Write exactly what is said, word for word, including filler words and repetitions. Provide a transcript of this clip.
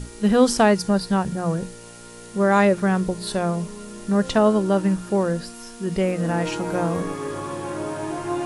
The hillsides must not know it, where I have rambled so, nor tell the loving forests the day that I shall go.